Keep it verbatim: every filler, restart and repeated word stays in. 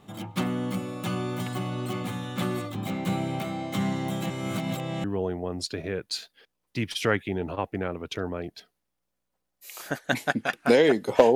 Rolling ones to hit deep striking and hopping out of a termite. There you go.